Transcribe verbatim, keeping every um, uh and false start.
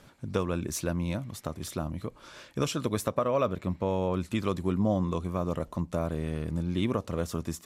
Dawla al-Islamia, lo Stato islamico, ed ho scelto questa parola perché è un po' il titolo di quel mondo che vado a raccontare nel libro attraverso le testimonianze